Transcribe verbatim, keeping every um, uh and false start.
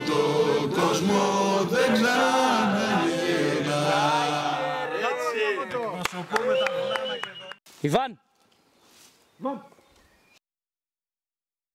Το κόσμο δεν ξαναγυρνάει. Να σου πούμε τα βλάνα και εδώ. Ιβάν! Ιβάν!